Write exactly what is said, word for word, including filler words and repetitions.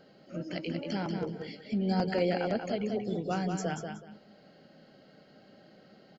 muta ibitambo, ntimwagaya abatariho urubanza,